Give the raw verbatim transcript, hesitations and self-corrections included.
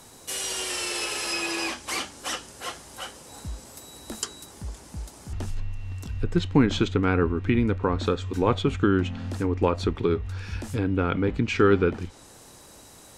At this point, it's just a matter of repeating the process with lots of screws and with lots of glue, and uh, making sure that the